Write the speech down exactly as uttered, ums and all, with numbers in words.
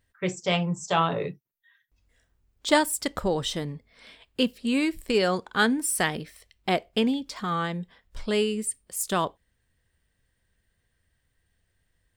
Christine Stowe. Just a caution, if you feel unsafe at any time, please stop.